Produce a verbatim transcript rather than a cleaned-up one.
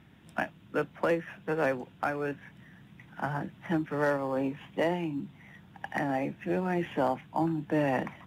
I, the place that I, I was uh, temporarily staying, and I threw myself on the bed